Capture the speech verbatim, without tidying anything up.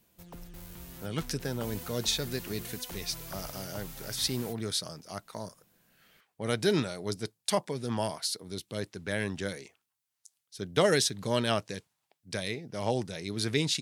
And I looked at that and I went, God, shove that where it fits best. I, I, I've seen all your signs. I can't. What I didn't know was the top of the mast of this boat, the Barrenjoey. So Doris had gone out that day, the whole day. He was eventually